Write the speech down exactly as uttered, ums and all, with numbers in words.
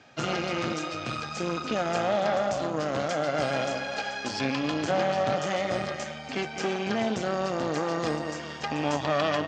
तो क्या हुआ, जिंदा है कितने लोग मोहब्बत